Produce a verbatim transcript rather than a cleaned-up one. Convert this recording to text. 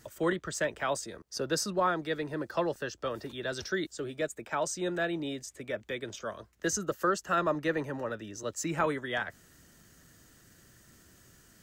forty percent calcium. So this is why I'm giving him a cuttlefish bone to eat as a treat, so he gets the calcium that he needs to get big and strong. This is the first time I'm giving him one of these. Let's see how he reacts.